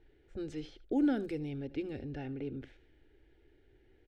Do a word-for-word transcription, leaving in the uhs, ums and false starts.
sich unangenehme Dinge in deinem Leben